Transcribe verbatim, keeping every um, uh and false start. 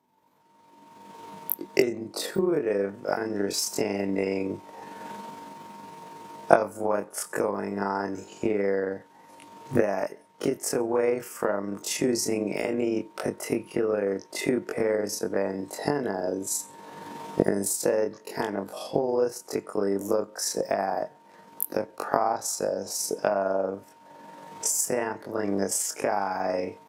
intuitive understanding of what's going on here that gets away from choosing any particular two pairs of antennas and instead kind of holistically looks at the process of sampling the sky